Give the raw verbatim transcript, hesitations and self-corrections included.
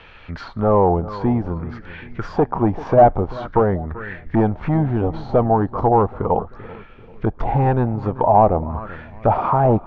and snow and seasons, the sickly sap of spring, the infusion of summery chlorophyll, the tannins of autumn, the high